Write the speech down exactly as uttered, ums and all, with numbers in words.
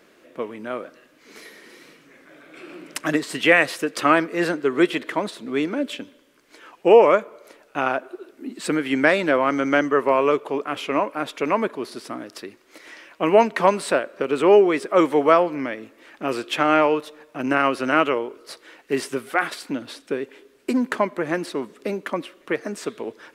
but we know it. And it suggests that time isn't the rigid constant we imagine. Or, uh, some of you may know, I'm a member of our local astronom- astronomical society. And one concept that has always overwhelmed me as a child and now as an adult is the vastness, the incomprehensible, incomprehensible